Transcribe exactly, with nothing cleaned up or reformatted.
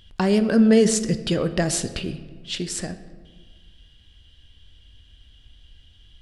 "I am amazed at your audacity," she said.